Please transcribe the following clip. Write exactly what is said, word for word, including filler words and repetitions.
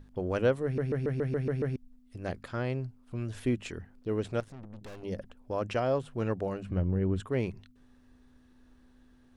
But whatever he, he, he, he in that kind from the future, there was nothing to be done yet, while Giles Winterbourne's memory was green.